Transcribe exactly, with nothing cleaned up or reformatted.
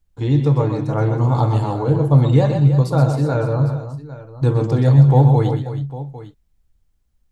poquito para visitar algunos a mis abuelos, familiares y cosas así, la verdad. De pronto viajo un poco y